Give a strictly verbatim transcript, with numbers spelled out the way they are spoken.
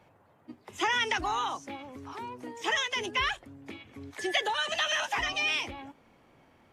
사랑한다고! 사랑한다니까? 진짜 너무너무 사랑해!